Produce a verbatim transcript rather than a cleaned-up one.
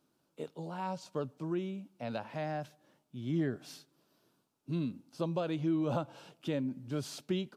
It lasts for three and a half years. Hmm. Somebody who uh, can just speak